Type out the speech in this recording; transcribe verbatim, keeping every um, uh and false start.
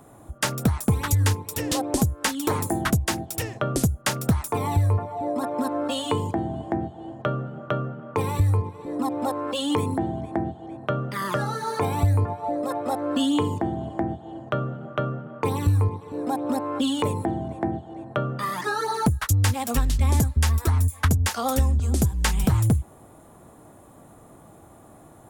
Call on you, my friend.